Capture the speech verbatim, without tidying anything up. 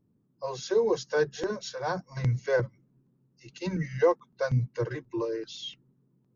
El seu estatge serà l'infern, i quin lloc tan terrible és!